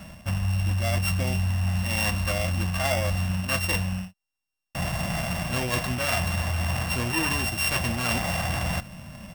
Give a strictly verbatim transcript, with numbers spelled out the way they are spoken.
your guide scope, and uh, your power, and that's it. Well, welcome back. So here it is, the second night.